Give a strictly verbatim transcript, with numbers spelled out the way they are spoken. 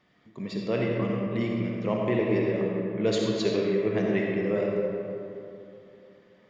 saatmise Taliban liikmed Trumpile kirja üleskutsega viia Ühendriikide väed.